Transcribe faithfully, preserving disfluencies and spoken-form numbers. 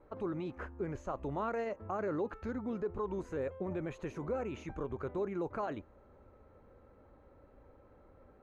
satul mic în satul mare are loc târgul de produse, unde meșteșugarii și producătorii locali